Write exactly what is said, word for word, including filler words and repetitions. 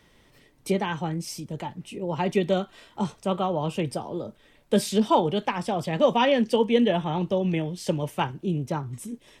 皆大欢喜的感觉。我还觉得啊，糟糕，我要睡着了的时候，我就大笑起来。可我发现周边的人好像都没有什么反应，这样子。